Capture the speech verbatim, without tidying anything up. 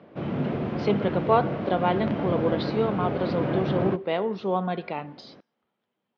Sempre que pot, treballa en col·laboració amb altres autors europeus o americans.